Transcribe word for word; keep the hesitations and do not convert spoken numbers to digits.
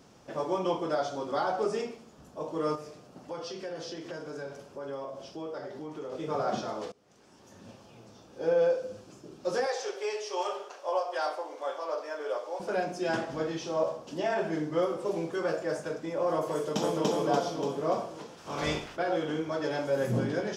Ha a gondolkodásmód változik, akkor az vagy sikerességhez vezet, vagy a sportági kultúra kihalásához. Az első két sor alapján fogunk majd haladni előre a konferencián, vagyis a nyelvünkből fogunk következtetni arra a fajta gondolkodásmódra, ami belőlünk, magyar emberekből jön.